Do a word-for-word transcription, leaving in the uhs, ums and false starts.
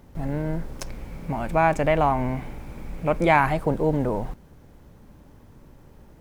งั้นหมอว่าจะได้ลองลดยาให้คุณอุ้มดู